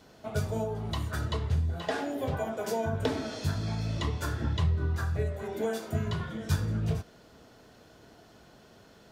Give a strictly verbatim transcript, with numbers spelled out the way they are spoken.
On the coast, I move up on the water. eighty twenty